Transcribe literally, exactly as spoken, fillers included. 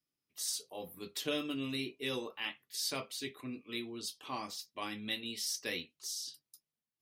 of the Terminally Ill Act subsequently was passed by many states.